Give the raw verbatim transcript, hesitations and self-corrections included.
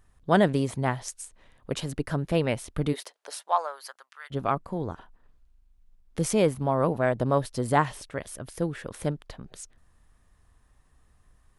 One of these nests, which has become famous, produced the swallows of the Bridge of Arcola. This is, moreover, the most disastrous of social symptoms.